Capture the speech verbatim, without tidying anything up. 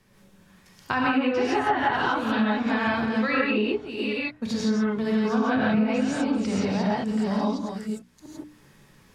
I mean, we just had that alpha breathe, which is a really good one, but amazing to do it.